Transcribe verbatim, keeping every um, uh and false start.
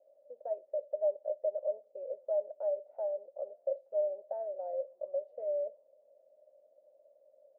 This late switch event I've been onto is when I turn on the switch to my own fairy light on my tree.